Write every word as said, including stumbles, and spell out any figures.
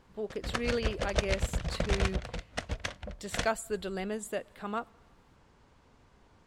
book. It's really, I guess, to discuss the dilemmas that come up